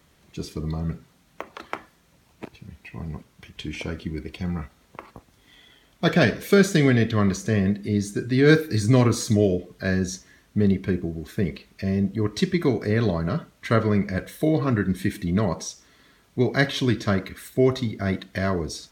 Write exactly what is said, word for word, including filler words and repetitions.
just for the moment. Try and not be too shaky with the camera. Okay, first thing we need to understand is that the Earth is not as small as many people will think, and your typical airliner traveling at four hundred fifty knots will actually take forty-eight hours